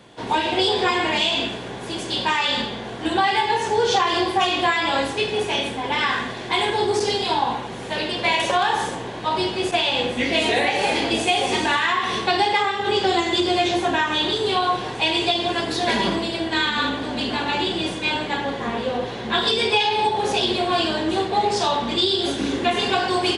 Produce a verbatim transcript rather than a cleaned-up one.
or three hundred sixty-five. Lumalabas po siya yung five gallons, fifty cents na lang. Ano po gusto nyo? thirty pesos o fifty cents? fifty cents, diba? Kagandahan po nito, nandito na siya sa bahay ninyo. Anytime po na gusto natin uminom ng tubig na malinis, meron na po tayo. Ang i-demo ko po sa inyo ngayon, yung pong soft drinks. Kasi pag tubig